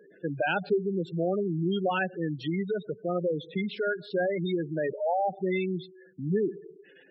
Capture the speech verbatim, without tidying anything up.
in baptism this morning, new life in Jesus. The front of those t-shirts say He has made all things new.